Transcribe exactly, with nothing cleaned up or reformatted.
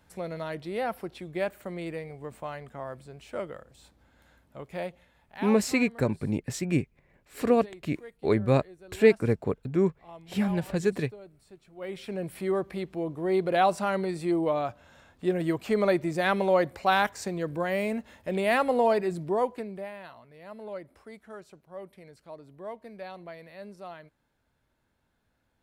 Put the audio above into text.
insulin and I G F, which you get from eating refined carbs and sugars. Okay? Masigi company asigi fraud ki oiba track record adu yamna fazadre. Situation and fewer people agree, but Alzheimer's you uh, you know you accumulate these amyloid plaques in your brain, and the amyloid is broken down. The amyloid precursor protein is called is broken down by an enzyme.